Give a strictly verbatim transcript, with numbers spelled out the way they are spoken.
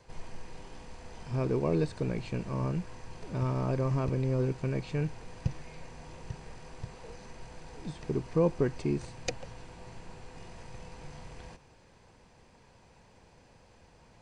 I have the wireless connection on. uh, I don't have any other connection. Just go to properties,